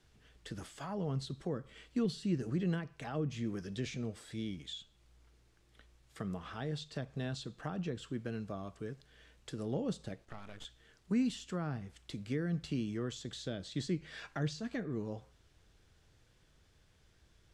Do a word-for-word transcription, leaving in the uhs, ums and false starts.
to the follow-on support, you'll see that we do not gouge you with additional fees. From the highest tech NASA projects we've been involved with to the lowest tech products, we strive to guarantee your success. You see, our second rule